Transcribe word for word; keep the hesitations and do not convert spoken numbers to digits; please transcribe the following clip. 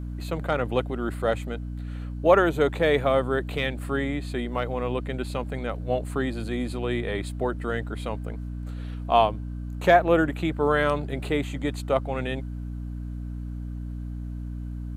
some kind of liquid refreshment. Water is okay, however it can freeze, so you might want to look into something that won't freeze as easily, a sport drink or something. Um, cat litter to keep around in case you get stuck on an in